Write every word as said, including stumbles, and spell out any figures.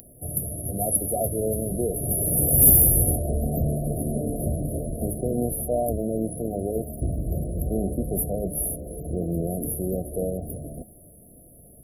And that's exactly what we're going to do. And sing this song, and maybe sing a verse. You can keep your head when you want to up there.